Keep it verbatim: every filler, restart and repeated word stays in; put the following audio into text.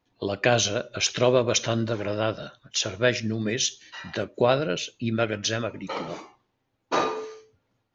La casa es troba bastant degradada, serveix només de quadres i magatzem agrícola.